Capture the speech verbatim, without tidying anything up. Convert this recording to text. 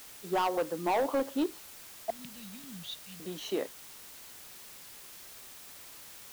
jou de mooglikheid om de jûnsedition.